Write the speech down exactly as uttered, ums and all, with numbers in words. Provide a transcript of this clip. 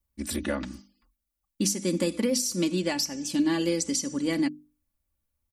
y setenta y tres medidas adicionales de seguridad energética.